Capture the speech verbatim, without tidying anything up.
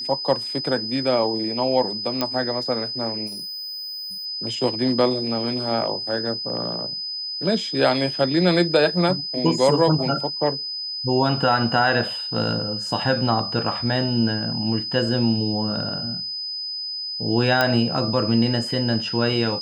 يفكر في فكرة جديدة أو ينور قدامنا حاجة مثلا إحنا مش واخدين بالنا منها أو حاجة. ف ماشي يعني خلينا نبدأ إحنا بص، هو ونجرب انت ونفكر. هو انت انت عارف، آه، صاحبنا عبد الرحمن آه، ملتزم و... ويعني اكبر مننا سنا شوية